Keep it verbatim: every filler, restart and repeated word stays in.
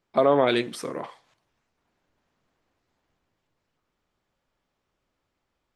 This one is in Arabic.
حرام عليك بصراحة.